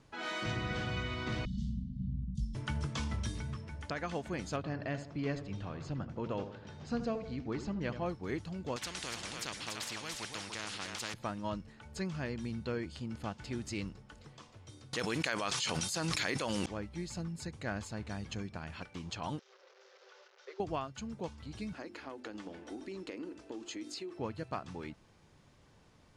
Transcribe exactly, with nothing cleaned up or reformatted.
大家好，歡迎收聽 S B S 電台新聞報導。新州議會深夜開會通過針對恐襲後示威活動嘅限制法案，正係面對憲法挑戰。日本計劃重新啟動位於新潟嘅世界最大核電廠。美國話中國已經喺靠近蒙古邊境部署超過一百枚。